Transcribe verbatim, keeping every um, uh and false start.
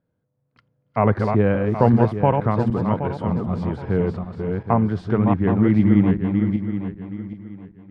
Alex, yeah, from this podcast, but not this one, as you've heard, I'm just going to leave you a really, really, really, really, really, really